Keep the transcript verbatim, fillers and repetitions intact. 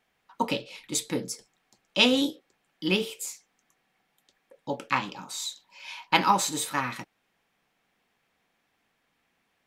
Oké, okay, dus punt E ligt op y-as. En als ze dus vragen